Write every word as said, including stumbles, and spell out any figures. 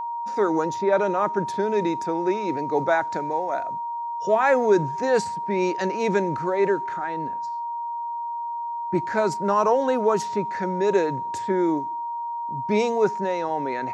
her when she had an opportunity to leave and go back to Moab? Why would this be an even greater kindness? Because not only was she committed to being with Naomi and